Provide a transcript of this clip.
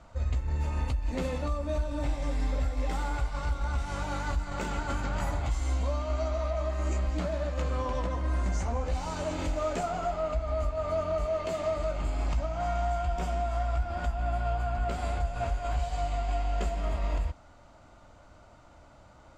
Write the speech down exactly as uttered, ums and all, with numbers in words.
que no me alumbra ya. Hoy quiero saborear mi dolor.